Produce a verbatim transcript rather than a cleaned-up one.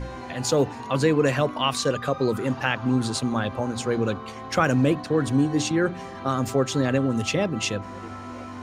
And so I was able to help offset a couple of impact moves that some of my opponents were able to try to make towards me this year. Uh, unfortunately, I didn't win the championship.